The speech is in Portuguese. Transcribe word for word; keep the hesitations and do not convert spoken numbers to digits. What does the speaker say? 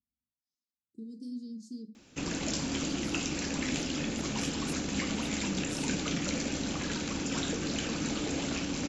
Como tem gente...